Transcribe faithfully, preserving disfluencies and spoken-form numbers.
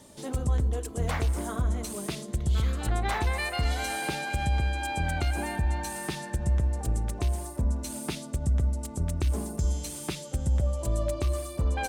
and we wondered where the time went.